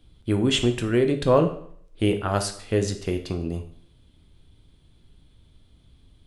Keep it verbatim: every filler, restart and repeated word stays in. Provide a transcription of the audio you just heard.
You wish me to read it all? He asked hesitatingly.